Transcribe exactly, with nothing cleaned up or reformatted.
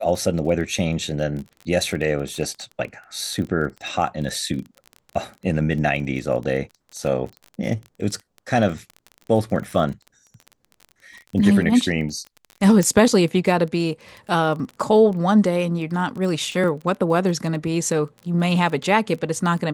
all of a sudden the weather changed, and then yesterday it was just like super hot in a suit in the mid nineties all day. So yeah, it was kind of, both weren't fun in different extremes. Oh, especially if you got to be um, cold one day and you're not really sure what the weather's going to be. So you may have a jacket, but it's not going to